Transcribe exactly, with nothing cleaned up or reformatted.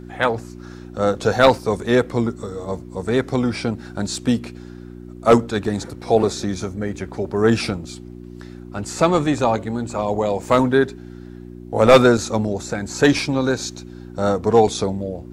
health, uh, to health of air, of, of air pollution and speak out against the policies of major corporations. And some of these arguments are well-founded, while others are more sensationalist, uh, but also more